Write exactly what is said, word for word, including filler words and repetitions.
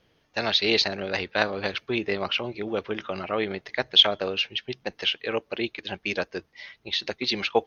Tänase eesnäärmevähi päeva üheks põhiteemaks ongi uue põlvkonna ravimite kättesaadavus, mis mitmetes Euroopa riikides on piiratud ning seda küsimus kokku